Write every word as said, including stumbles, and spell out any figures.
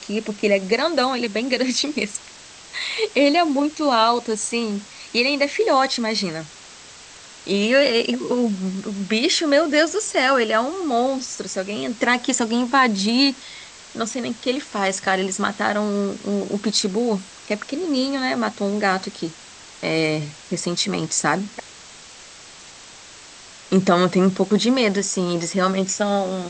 aqui, porque ele é grandão, ele é bem grande mesmo. Ele é muito alto, assim. E ele ainda é filhote, imagina. E, e- o, o bicho, meu Deus do céu, ele é um monstro. Se alguém entrar aqui, se alguém invadir, não sei nem o que ele faz, cara. Eles mataram um, um- o pitbull, que é pequenininho, né? Matou um gato aqui, é, recentemente, sabe? Então eu tenho um pouco de medo, assim. Eles realmente são.